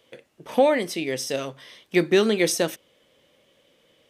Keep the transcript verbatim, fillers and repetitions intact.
pouring into yourself. You're building yourself